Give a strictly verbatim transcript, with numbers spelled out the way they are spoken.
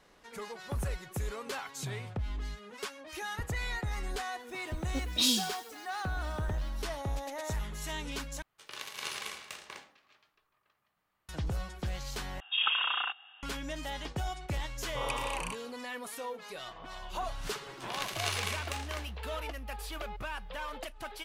결국 본색이 드러났지. 편하지 않은 life live so 울면 다들 똑같이 눈은 날 못 속여. 내가 본 눈이 거리는 다 치료받아 혼자 터치